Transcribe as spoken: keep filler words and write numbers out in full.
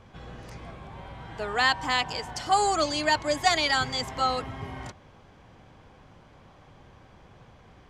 The Rat Pack is totally represented on this boat.